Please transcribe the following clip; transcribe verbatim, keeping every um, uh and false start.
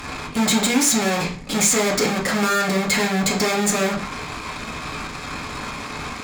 "Introduce me," he said in a commanding tone to Denzil.